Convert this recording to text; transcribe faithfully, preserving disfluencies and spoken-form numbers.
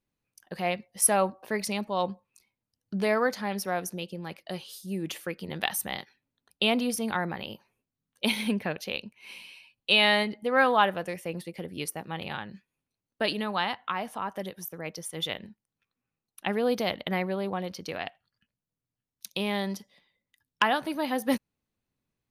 Okay. So, for example, there were times where I was making like a huge freaking investment and using our money in coaching. And there were a lot of other things we could have used that money on. But you know what? I thought that it was the right decision. I really did. And I really wanted to do it. And I don't think my husband